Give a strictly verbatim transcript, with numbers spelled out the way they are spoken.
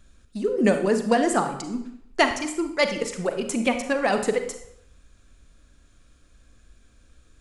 You know as well as I do, that is the readiest way to get her out of it.